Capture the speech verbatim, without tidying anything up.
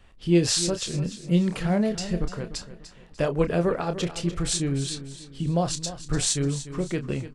He is such an incarnate hypocrite that whatever object he pursues, he must pursue crookedly.